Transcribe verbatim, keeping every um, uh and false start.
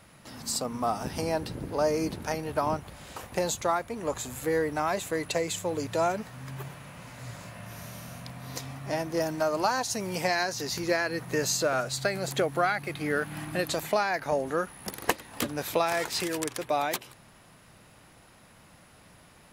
Some uh, hand laid, painted on pinstriping. Looks very nice, very tastefully done. And then uh, the last thing he has is he's added this uh, stainless steel bracket here, and it's a flag holder. And the flag's here with the bike.